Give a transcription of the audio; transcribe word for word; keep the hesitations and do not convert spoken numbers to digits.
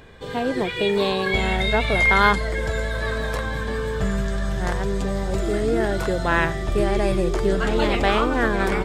Thấy một cây nhang rất là to. À, anh mua ở dưới chùa Bà, chứ ở đây thì chưa thấy ai bán